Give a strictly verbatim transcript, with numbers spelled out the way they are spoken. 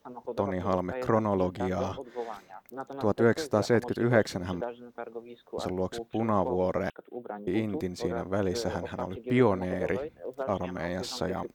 Toni Halme kronologiaa. tuhatyhdeksänsataaseitsemänkymmentäyhdeksän hän sen luokse Punavuoreen. Intin siinä välissä hän, hän oli pioneeri armeijassa ja